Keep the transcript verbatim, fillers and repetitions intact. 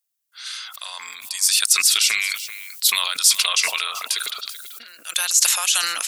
ähm, die sich jetzt inzwischen zu einer rein disziplinarischen Rolle entwickelt hat. Und du hattest davor schon